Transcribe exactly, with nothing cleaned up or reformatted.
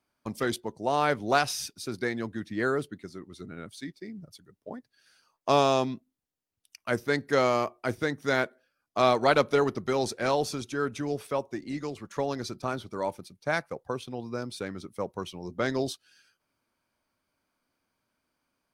on Facebook Live. Less, says Daniel Gutierrez, because it was an N F C team. That's a good point. Um, I think uh, I think that uh, right up there with the Bills, L, says Jared Jewell, felt the Eagles were trolling us at times with their offensive attack. Felt personal to them, same as it felt personal to the Bengals.